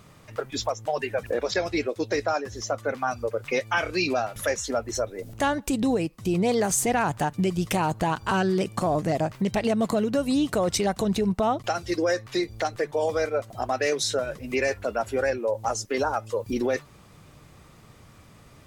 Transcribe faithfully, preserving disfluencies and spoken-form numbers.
più spasmodica. Eh, possiamo dirlo, tutta Italia si sta fermando perché arriva il Festival di Sanremo. Tanti duetti nella serata dedicata alle cover. Ne parliamo con Ludovico, ci racconti un po'? Tanti duetti, tante cover. Amadeus in diretta da Fiorello ha svelato i duetti